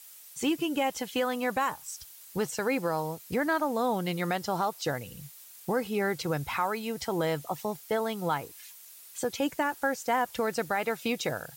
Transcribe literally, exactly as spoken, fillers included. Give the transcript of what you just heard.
so you can get to feeling your best. With Cerebral, you're not alone in your mental health journey. We're here to empower you to live a fulfilling life. So take that first step towards a brighter future